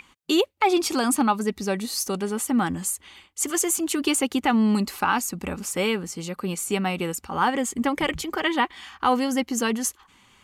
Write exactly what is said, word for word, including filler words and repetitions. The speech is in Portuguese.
E a gente lança novos episódios todas as semanas. Se você sentiu que esse aqui tá muito fácil pra você, você já conhecia a maioria das palavras, então quero te encorajar a ouvir os episódios